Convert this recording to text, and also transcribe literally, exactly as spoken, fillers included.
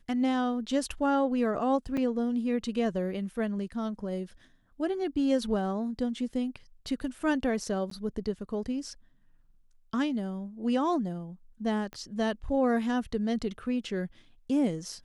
And now, just while we are all three alone here together in friendly conclave, wouldn't it be as well, don't you think, to confront ourselves with the difficulties? I know, we all know, that that poor half-demented creature is